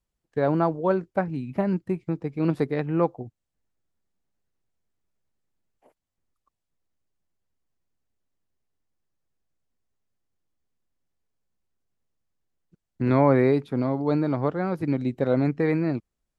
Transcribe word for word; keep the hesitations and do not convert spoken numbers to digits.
te da una vuelta gigante que uno que uno se queda es loco. No, de hecho, no venden los órganos, sino literalmente venden el